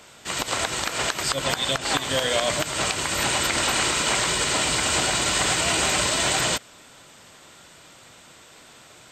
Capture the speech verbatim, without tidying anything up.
Something you don't see very often.